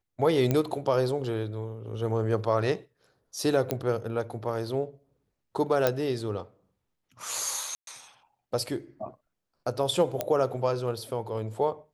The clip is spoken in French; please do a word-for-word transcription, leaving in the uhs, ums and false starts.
Moi, il y a une autre comparaison que j'ai- dont dont j'aimerais bien parler. C'est la, compar- la comparaison Kobalade et Zola. Parce que, attention, pourquoi la comparaison, elle se fait encore une fois?